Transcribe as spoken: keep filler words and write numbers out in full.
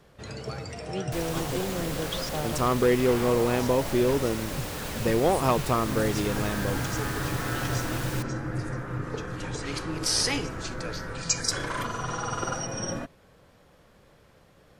And Tom Brady will go to Lambeau Field, and they won't help Tom Brady in Lambeau. That makes me insane. She does this.